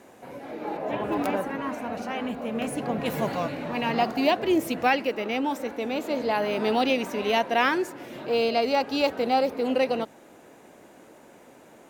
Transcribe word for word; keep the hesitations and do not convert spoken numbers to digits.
¿Qué actividades se van a desarrollar en este mes y con qué foco? Bueno, la actividad principal que tenemos este mes es la de memoria y visibilidad trans. Eh, la idea aquí es tener este, un reconocimiento